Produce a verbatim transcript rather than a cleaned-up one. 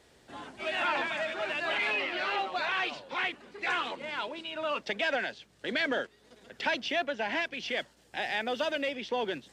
Guys, pipe down! Yeah, we need a little togetherness. Remember, a tight ship is a happy ship. And those other Navy slogans,